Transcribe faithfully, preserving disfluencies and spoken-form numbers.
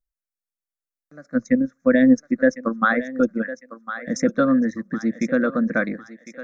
Las canciones fueron escritas por Mike Goodwin, excepto donde se especifica lo contrario.